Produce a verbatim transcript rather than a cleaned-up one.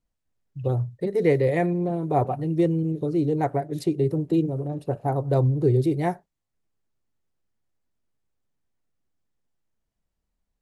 Vâng, thế thì để để em ờ, bảo bạn nhân viên có gì liên lạc lại với chị lấy thông tin và bọn em soạn thảo hợp đồng gửi cho chị nhé.